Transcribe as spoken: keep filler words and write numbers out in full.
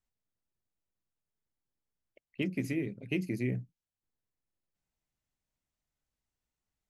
اكيد كتير، اكيد كتير.